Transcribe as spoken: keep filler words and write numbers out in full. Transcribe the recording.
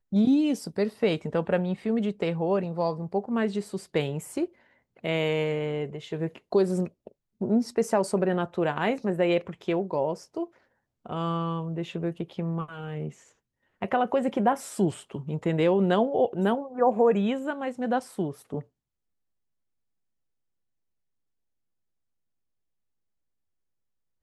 Isso, perfeito. Então, para mim, filme de terror envolve um pouco mais de suspense. É, deixa eu ver que coisas, em especial sobrenaturais, mas daí é porque eu gosto. Ahn, deixa eu ver o que, que mais. Aquela coisa que dá susto, entendeu? Não, o- não me horroriza, mas me dá susto.